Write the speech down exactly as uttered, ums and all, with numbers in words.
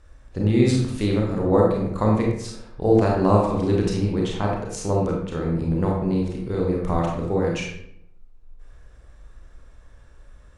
The news would fever had awoken convicts all that love of liberty which had but slumbered during the monotony of the earlier part of the voyage.